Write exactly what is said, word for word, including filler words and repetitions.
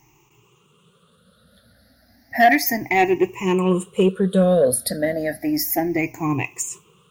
Patterson added a panel of paper dolls to many of these Sunday comics.